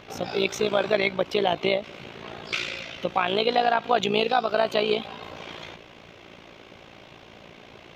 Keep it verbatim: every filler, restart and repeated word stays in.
सब एक से बढ़कर एक बच्चे लाते हैं। तो पालने के लिए अगर आपको अजमेर का बकरा चाहिए